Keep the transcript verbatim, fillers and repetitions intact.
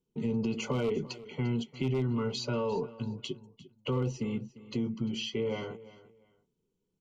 In Detroit, parents Peter Marcel and Dorothy Dubussiere.